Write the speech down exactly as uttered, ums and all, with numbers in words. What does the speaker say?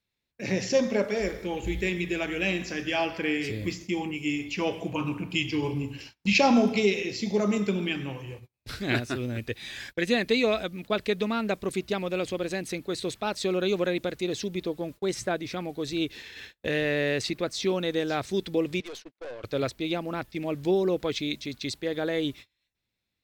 è sempre aperto sui temi della violenza e di altre sì. questioni che ci occupano tutti i giorni. Diciamo che sicuramente non mi annoio. Assolutamente. Presidente, io eh, qualche domanda, approfittiamo della sua presenza in questo spazio. Allora io vorrei ripartire subito con questa, diciamo così, eh, situazione della Football Video Support. La spieghiamo un attimo al volo, poi ci, ci, ci spiega lei